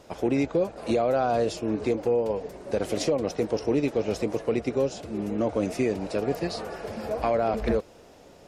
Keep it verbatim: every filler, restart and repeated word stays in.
jurídico y ahora es un tiempo de reflexión. Los tiempos jurídicos, los tiempos políticos no coinciden muchas veces. Ahora creo